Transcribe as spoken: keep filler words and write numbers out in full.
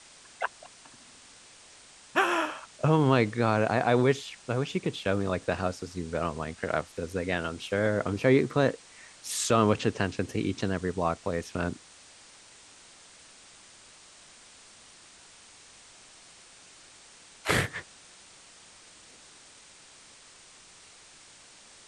Oh my God. I, I wish I wish you could show me like the houses you've built on Minecraft. Because again, I'm sure I'm sure you put so much attention to each and every block placement.